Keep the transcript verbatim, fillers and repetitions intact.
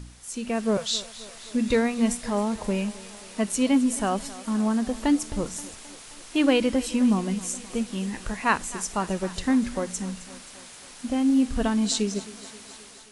see Gavroche, who during this colloquy had seated himself on one of the fence posts. He waited a few moments, thinking that perhaps his father would turn towards him. Then he put on his shoes again.